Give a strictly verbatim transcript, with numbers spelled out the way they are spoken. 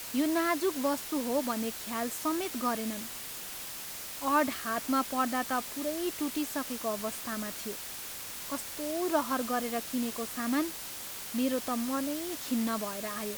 यो नाजुक वस्तु हो भन्ने ख्याल समेत गरेनन्। अर्ड हातमा पर्दा त पुरै टुटिसकेको अवस्थामा थियो। कस्तो रहर गरेर किनेको सामान, मेरो त मनै खिन्न भएर आयो।